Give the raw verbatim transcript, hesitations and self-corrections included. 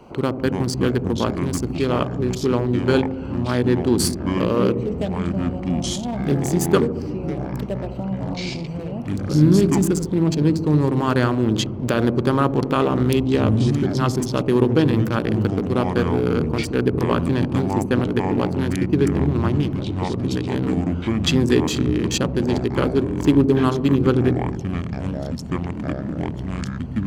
Tura per consilierea de probabil să fie la, la un nivel mai redus. Există... Nu există, să spunem așa, nu există o normare a muncii, dar ne putem raporta la media din alte state europene în care încărcătura per consiliere de probațiune în sistemele de probațiune respective este mult mai mică, de cincizeci șaptezeci de cazuri, sigur de un anumit nivel de